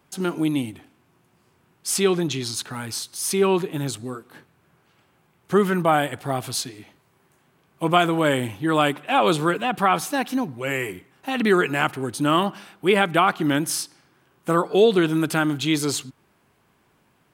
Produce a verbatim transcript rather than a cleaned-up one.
Testament we need, sealed in Jesus Christ, sealed in his work, proven by a prophecy. Oh, by the way, you're like, that was written, that prophecy, that, no way. It had to be written afterwards. No, we have documents that are older than the time of Jesus.